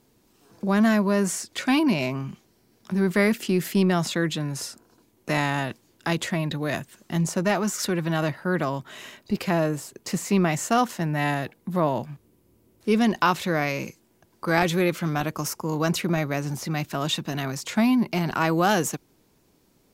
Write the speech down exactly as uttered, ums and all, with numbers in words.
When I was training, there were very few female surgeons that I trained with. And so that was sort of another hurdle, because to see myself in that role, even after I graduated from medical school, went through my residency, my fellowship, and I was trained, and I was